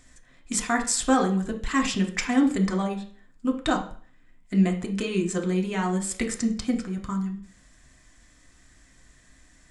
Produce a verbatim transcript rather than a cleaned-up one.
His heart swelling with a passion of triumphant delight, looked up, and met the gaze of Lady Alice fixed intently upon him.